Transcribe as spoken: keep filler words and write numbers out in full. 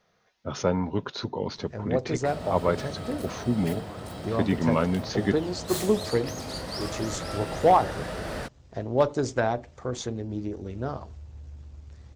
Nach seinem Rückzug aus der And what does Politik that arbeitete architect do? Profumo The für die architect gemeinnützige opens the blueprint, which is required, and what does that person immediately know?